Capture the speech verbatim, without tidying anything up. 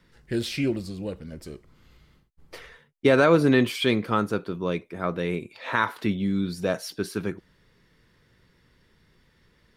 His shield is his weapon. That's it. Yeah, that was an interesting concept of like how they have to use that specific.